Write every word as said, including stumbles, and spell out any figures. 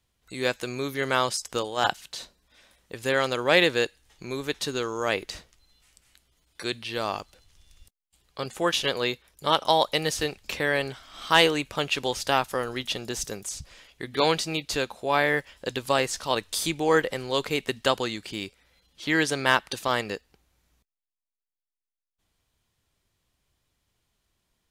you have to move your mouse to the left. If they're on the right of it, move it to the right. Good job. Unfortunately, not all innocent, Karen, highly punchable staff are in reach and distance. You're going to need to acquire a device called a keyboard and locate the W key. Here is a map to find it.